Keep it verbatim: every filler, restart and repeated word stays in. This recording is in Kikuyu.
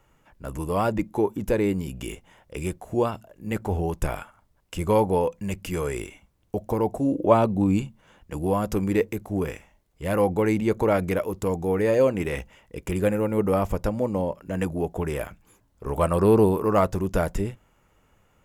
na thutha wa thikũ itarĩ nyingĩ gĩkua nĩ kũhũta. Kigogo nĩ kĩoĩ. Ũkoroku wa ngui nĩguo watũmire ĩkue. Yarongoreirie kũrangĩra ũtonga ũrĩa yonire ĩkĩriganĩrwo nĩ ũndũ wa bata mũno na nĩguo kũrĩa. Rũgano rũrũ rũratũruta atĩ